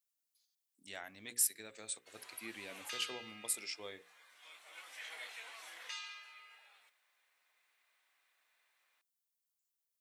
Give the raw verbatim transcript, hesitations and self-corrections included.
يعني ميكس كده فيها ثقافات كتير، يعني فيها شبه من مصر شوية.